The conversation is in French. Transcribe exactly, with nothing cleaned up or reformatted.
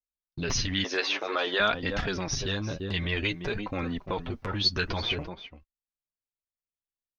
La civilisation maya est très ancienne et mérite qu'on y porte plus d'attention.